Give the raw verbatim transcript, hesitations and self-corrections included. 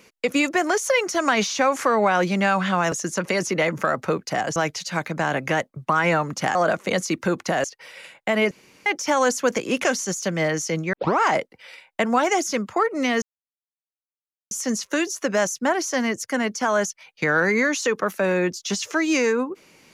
If you've been listening to my show for a while, you know how I, it's a fancy name for a poop test. I like to talk about a gut biome test, call it a fancy poop test. And it's going to tell us what the ecosystem is in your gut. And why that's important is, since food's the best medicine, it's going to tell us, here are your superfoods just for you.